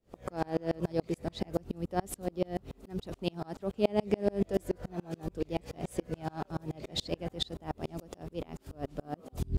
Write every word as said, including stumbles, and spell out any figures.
nagyobb biztonságot nyújt az, hogy nem csak néha a troki jelleggel öltözzük, hanem onnan tudják felszívni a, a nedvességet és a tápanyagot a virágföldből.